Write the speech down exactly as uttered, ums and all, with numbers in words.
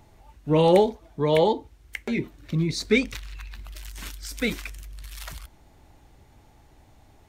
Roll, roll. You, can you speak? Speak.